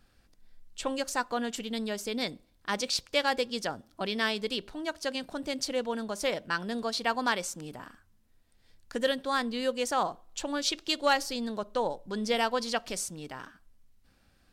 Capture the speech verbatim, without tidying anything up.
총격 사건을 줄이는 열쇠는 아직 십 대가 되기 전 어린아이들이 폭력적인 콘텐츠를 보는 것을 막는 것이라고 말했습니다. 그들은 또한 뉴욕에서 총을 쉽게 구할 수 있는 것도 문제라고 지적했습니다.